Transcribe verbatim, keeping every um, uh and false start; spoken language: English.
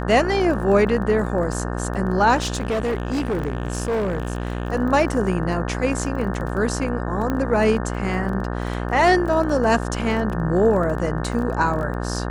Then they avoided their horses, and lashed together eagerly with swords, and mightily now tracing and traversing on the right hand, and on the left hand more than two hours.